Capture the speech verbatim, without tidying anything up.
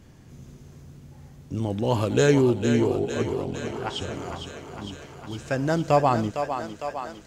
إن الله لا يضيع أجر من أحسن. والفنان طبعا